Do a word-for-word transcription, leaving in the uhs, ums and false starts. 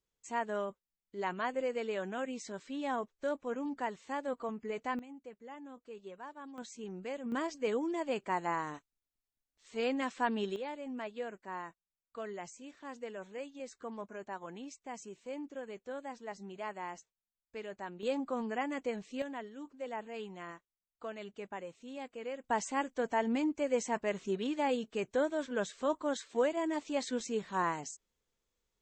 Sado, la madre de Leonor y Sofía optó por un calzado completamente plano que llevábamos sin ver más de una década. Cena familiar en Mallorca, con las hijas de los reyes como protagonistas y centro de todas las miradas, pero también con gran atención al look de la reina, con el que parecía querer pasar totalmente desapercibida y que todos los focos fueran hacia sus hijas.